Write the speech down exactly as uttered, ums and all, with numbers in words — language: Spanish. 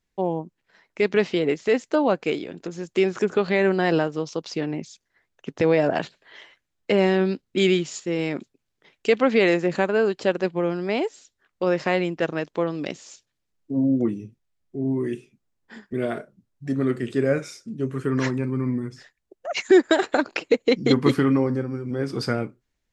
O ¿qué prefieres, esto o aquello? Entonces tienes que escoger una de las dos opciones que te voy a dar. Em, y dice, ¿qué prefieres, dejar de ducharte por un mes o dejar el internet por un mes? Uy, uy. Mira, dime lo que quieras. Yo prefiero no bañarme en un mes. Ok. Yo prefiero no bañarme en un mes. O sea,